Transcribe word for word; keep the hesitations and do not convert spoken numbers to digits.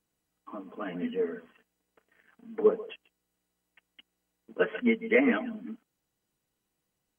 on planet Earth. But let's get down